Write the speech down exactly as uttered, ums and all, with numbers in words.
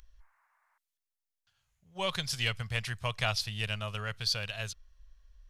Welcome to the Open Pantry podcast for yet another episode. As